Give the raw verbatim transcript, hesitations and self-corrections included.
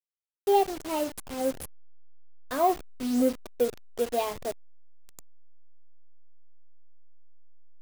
werden teils als aufmüpfig gewertet.